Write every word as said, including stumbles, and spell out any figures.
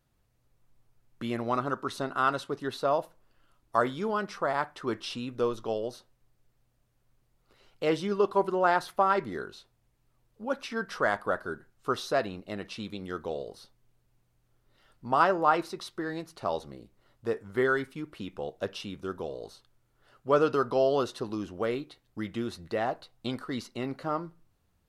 Being one hundred percent honest with yourself, are you on track to achieve those goals? As you look over the last five years, what's your track record for setting and achieving your goals? My life's experience tells me that very few people achieve their goals. Whether their goal is to lose weight, reduce debt, increase income,